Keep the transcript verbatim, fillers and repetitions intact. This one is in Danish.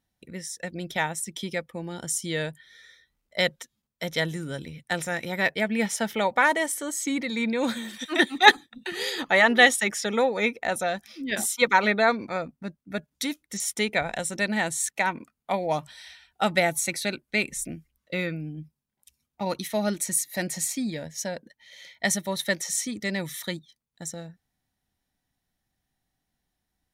hvis at min kæreste kigger på mig og siger, at, at jeg er liderlig. Altså, jeg, jeg bliver så flov. Bare det at sidde og sige det lige nu. Og jeg er endda seksolog, ikke? Altså, ja. Det siger bare lidt om, hvor, hvor, hvor dybt det stikker. Altså, den her skam over at være et seksuelt væsen. Øhm, og i forhold til fantasier, så, altså, vores fantasi, den er jo fri. Altså,